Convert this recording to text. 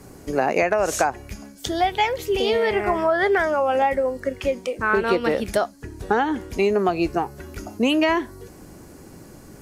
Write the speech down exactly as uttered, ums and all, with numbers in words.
இடம் இருக்கா? சில டைம்ஸ் லீவ் இருக்கும்போது நாங்க விளையாடுவோம் கிரிக்கெட். நானும் மகிதோ. ஆ நீனும் மகிதோ. நீங்க?